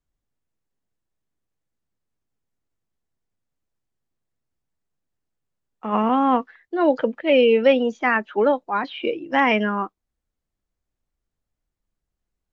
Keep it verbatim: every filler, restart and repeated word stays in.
哦，那我可不可以问一下，除了滑雪以外呢？